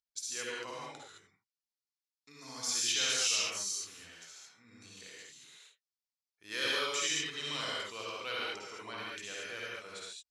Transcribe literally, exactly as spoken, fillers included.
Я бы помог им, но сейчас шансов нет никаких. Я вообще не понимаю, кто отправил такой маленький отряд